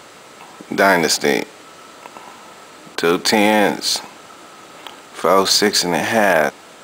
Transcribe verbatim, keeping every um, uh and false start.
Dynasty. Two tens. Four, six and a half.